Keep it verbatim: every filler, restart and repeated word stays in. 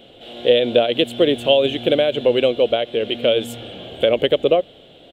and uh, it gets pretty tall, as you can imagine, but we don't go back there because they don't pick up the dog.